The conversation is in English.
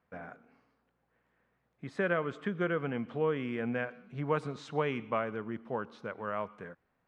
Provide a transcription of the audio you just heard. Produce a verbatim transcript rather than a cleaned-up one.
that. He said I was too good of an employee and that he wasn't swayed by the reports that were out there.